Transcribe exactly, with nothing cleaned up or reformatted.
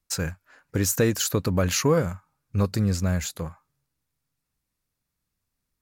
С. Предстоит что-то большое, но ты не знаешь что.